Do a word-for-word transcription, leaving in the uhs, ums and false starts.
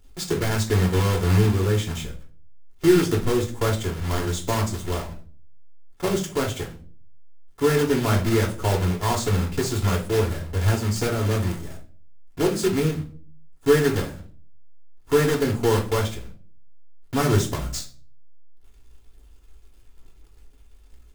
Mister Baskin revealed a new relationship. Here is the post question and my response as well. Post question. Greater than my B F called me awesome and kisses my forehead but hasn't said I love you yet. What does it mean? Greater than. Greater than core question. My response.